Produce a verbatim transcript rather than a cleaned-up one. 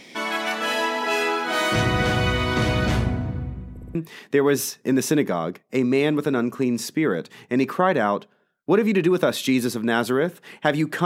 There was in the synagogue a man with an unclean spirit, and he cried out, "What have you to do with us, Jesus of Nazareth? Have you come